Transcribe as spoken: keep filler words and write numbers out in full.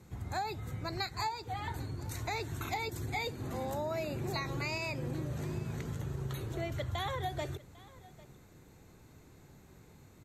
ơi mình nè ơi ơi ơi ơi ôi làng men chui bịch đó rồi